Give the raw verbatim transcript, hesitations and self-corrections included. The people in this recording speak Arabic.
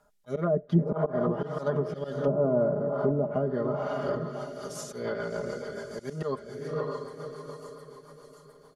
انا اكيد طبعا انا بحب اكل سمك بقى كل حاجه بقى. بس آه، رنجة